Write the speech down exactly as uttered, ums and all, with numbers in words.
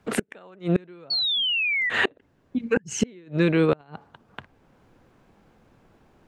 顔に塗るわ。いぶし油塗るわ。